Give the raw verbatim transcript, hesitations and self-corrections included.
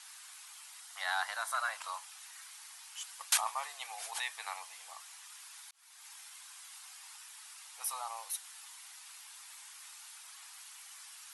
いやー減らさないと。ちょっとあまりにもおデブなので今そうあの